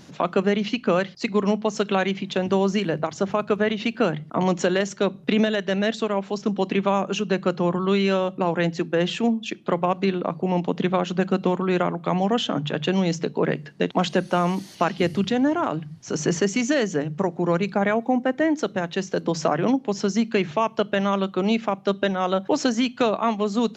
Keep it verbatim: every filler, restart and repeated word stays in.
facă verificări. Sigur, nu pot să clarifice în două zile, dar să facă verificări. Am înțeles că primele demersuri au fost împotriva judecătorului Laurențiu Beșu și probabil acum împotriva judecătorului Raluca Moroșan, ceea ce nu este corect. Deci mă așteptam parchetul general să se sesizeze, procurorii care au competență pe aceste dosare. Eu nu pot să zic că e faptă penală, că nu e faptă penală. Pot să zic că am văzut